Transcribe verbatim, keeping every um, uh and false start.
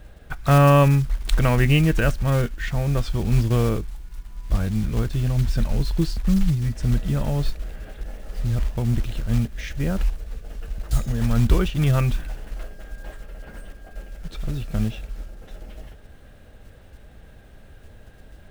Ähm, genau, wir gehen jetzt erstmal schauen, dass wir unsere beiden Leute hier noch ein bisschen ausrüsten. Wie sieht es denn mit ihr aus? Sie hat augenblicklich ein Schwert. Packen wir mal einen Dolch in die Hand. Das weiß ich gar nicht.